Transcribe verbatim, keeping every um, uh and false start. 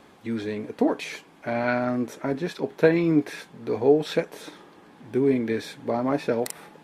using a torch. And I just obtained the whole set doing this by myself.